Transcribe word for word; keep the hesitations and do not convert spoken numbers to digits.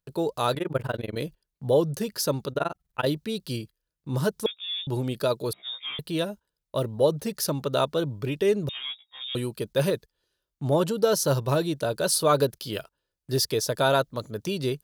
को आगे बढ़ाने में बौद्धिक संपदा आईपी की महत्वपूर्ण भूमिका को स्वीकार किया और बौद्धिक संपदा पर ब्रिटेन एमओयू के तहत मौजूदा सहभागिता का स्वागत किया, जिसके सकारात्मक नतीजे